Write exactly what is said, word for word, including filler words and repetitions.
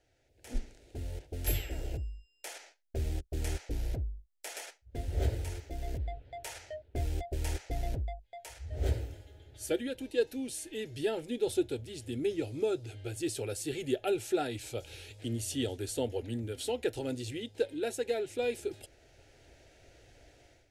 Salut à toutes et à tous et bienvenue dans ce top dix des meilleurs mods basés sur la série des Half-Life. Initiée en décembre mille neuf cent quatre-vingt-dix-huit, la saga Half-Life